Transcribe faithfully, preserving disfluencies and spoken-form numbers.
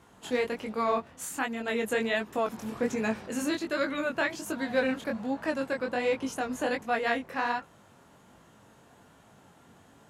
Czuję takiego ssania na jedzenie po dwóch godzinach. Zazwyczaj to wygląda tak, że sobie biorę na przykład bułkę, do tego daję jakiś tam serek, dwa jajka.